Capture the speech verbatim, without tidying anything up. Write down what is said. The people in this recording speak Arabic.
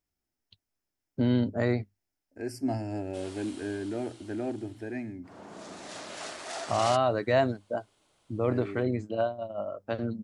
امم ايه. اسمها ذا لورد اوف ذا رينج. اه ده جامد ده. لورد اوف رينجز ده فيلم